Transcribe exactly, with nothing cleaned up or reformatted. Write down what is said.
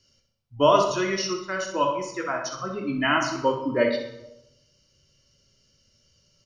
باز جای شکرش باقی است که بچه‌های این نسل با کودکی